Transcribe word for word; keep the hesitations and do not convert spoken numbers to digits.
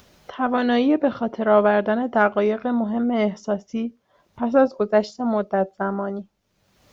توانایی به خاطر آوردن دقایق مهم احساسی پس از گذشت مدت زمانی